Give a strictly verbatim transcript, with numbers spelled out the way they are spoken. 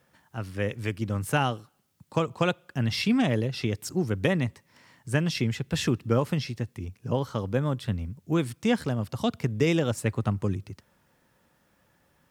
וגדעון סער, כל, כל האנשים האלה שיצאו, ובנט, זה אנשים שפשוט באופן שיטתי, לאורך הרבה מאוד שנים, הוא הבטיח להם הבטחות כדי לרסק אותם פוליטית.